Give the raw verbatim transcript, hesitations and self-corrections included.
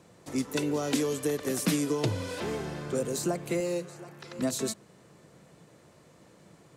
Y tengo a Dios de testigo. Tú eres la que me haces